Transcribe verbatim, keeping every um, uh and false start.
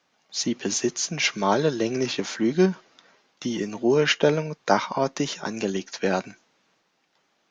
Sie besitzen schmale längliche Flügel, die in Ruhestellung dachartig angelegt werden.